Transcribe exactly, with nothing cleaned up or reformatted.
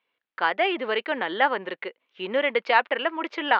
கதை இது வரைக்கும் நல்லா வந்திருக்கு. இன்னும் ரெண்டு சாப்டர்ல முடிச்சிடலாம்.